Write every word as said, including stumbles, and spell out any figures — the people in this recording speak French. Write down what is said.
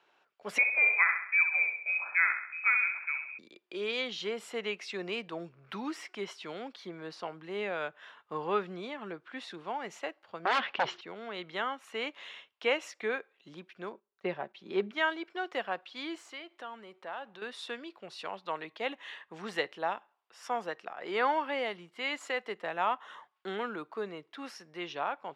qu'on s'est et j'ai sélectionné donc douze questions qui me semblaient, heu, revenir le plus souvent et cette première question, eh bien, c'est: «Qu'est-ce que l'hypnothérapie?» Eh bien, l'hypnothérapie, c'est un état de semi-conscience dans lequel vous êtes là, sans être là et en réalité, cet état-là, on le connaît tous déjà quand